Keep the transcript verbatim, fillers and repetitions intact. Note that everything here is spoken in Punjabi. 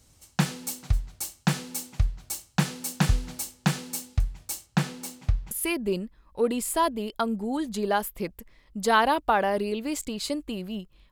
ਉਸੇ ਦਿਨ ਓਡੀਸ਼ਾ ਦੇ ਅੰਗੁਲ ਜ਼ਿਲ੍ਹਾ ਸਥਿਤ ਜਾਰਾਪਾੜਾ ਰੇਲਵੇ ਸਟੇਸ਼ਨ ਤੇ ਵੀ